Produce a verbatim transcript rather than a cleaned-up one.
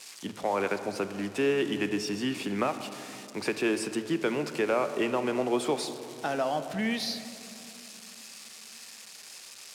Il prend les responsabilités, il est décisif, il marque. Donc cette, cette équipe, elle montre qu'elle a énormément de ressources. Alors en plus...